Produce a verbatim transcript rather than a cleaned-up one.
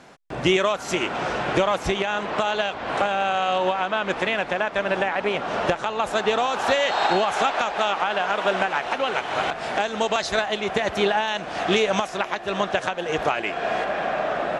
دي روسي دي روسي ينطلق وامام اثنين ثلاثه من اللاعبين، تخلص دي روسي وسقط على ارض الملعب. حلوه اللقطه المباشره اللي تاتي الان لمصلحه المنتخب الايطالي.